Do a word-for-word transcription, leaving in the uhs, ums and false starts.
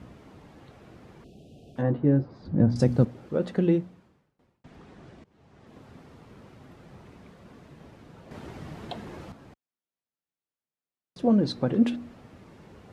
And here's yeah, stacked up vertically. This one is quite interesting.